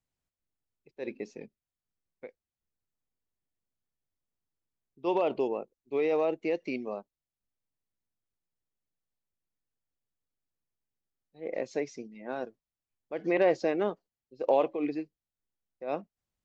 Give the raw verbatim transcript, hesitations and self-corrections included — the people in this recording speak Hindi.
इस तरीके से। दो बार, दो बार, दो या बार या तीन बार। अरे ऐसा ही सीन है यार। बट मेरा ऐसा है ना, जैसे और कॉलेजेस। क्या?